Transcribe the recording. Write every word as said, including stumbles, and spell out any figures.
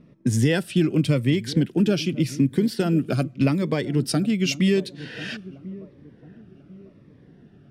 sehr viel unterwegs mit unterschiedlichsten Künstlern, hat lange bei Edo Zanki gespielt.